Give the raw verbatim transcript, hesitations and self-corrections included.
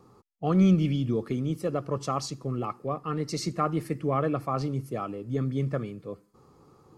Ogni individuo che inizia ad approcciarsi con l'acqua ha necessità di effettuare la fase iniziale, di ambientamento.